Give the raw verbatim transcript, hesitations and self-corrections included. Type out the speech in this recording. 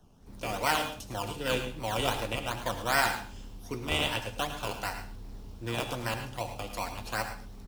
แต่ว่าหมอเลยหมออยากจะแนะนำก่อนว่าคุณแม่อาจจะต้องผ่าตัดเนื้อตรงนั้นออกไปก่อนนะครับ